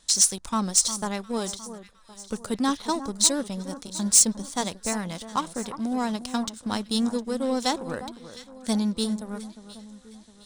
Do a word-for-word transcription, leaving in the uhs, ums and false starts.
graciously promised that I would, but could not help observing that the unsympathetic baronet offered it more on account of my being the widow of Edward than in being the